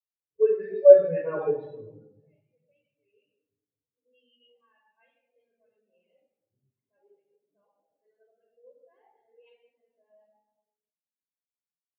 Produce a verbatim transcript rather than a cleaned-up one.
Please explain to me how it's going.